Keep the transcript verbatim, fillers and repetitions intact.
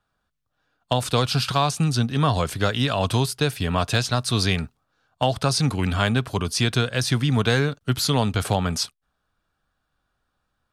Auf deutschen Straßen sind immer häufiger E-Autos der Firma Tesla zu sehen. Auch das in Grünheide produzierte S U V-Modell Y-Performance.